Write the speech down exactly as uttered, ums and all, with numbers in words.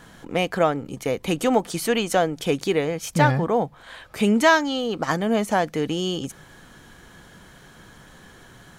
그런 이제 대규모 기술 이전 계기를 시작으로 네. 굉장히 많은 회사들이